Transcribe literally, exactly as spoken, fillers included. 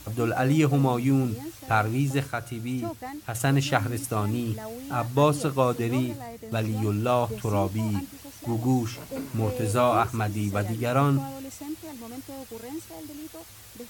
عبدالعلی همایون، پرویز خطیبی، حسن شهرستانی، عباس قادری، ولی الله ترابی، گوگوش، مرتضی احمدی و دیگران